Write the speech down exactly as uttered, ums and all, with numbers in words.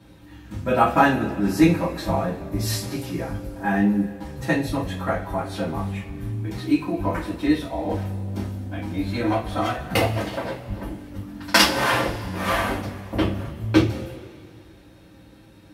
But I find that the zinc oxide is stickier and tends not to crack quite so much. Mix equal quantities of magnesium oxide